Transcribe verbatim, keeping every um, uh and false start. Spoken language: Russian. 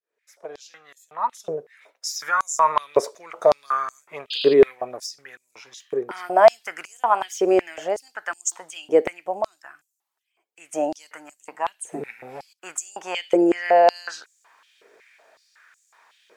распоряжение финансами связана, насколько она интегрирована в семейную жизнь, в принципе? Она интегрирована в семейную жизнь, потому что деньги – это не бумага. И деньги – это не облигации. Uh-huh. И деньги – это не